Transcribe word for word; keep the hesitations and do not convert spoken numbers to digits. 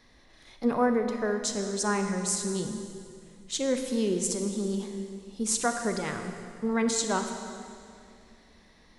and ordered her to resign hers to me. She refused, and he, he struck her down and wrenched it off